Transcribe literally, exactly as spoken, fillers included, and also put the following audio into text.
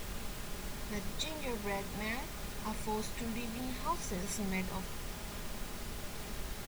The gingerbread men are forced to live in houses made of